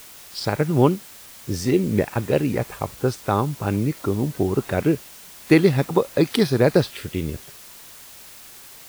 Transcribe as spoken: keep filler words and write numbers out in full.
සරණුන් زم اگر یت هفتس تام پننہِ کٲم پوٗرٕ کرٕ تیٚلہِ ہٮ۪کہٕ بہٕ أکِس رٮ۪تس چھُٹی نِتھ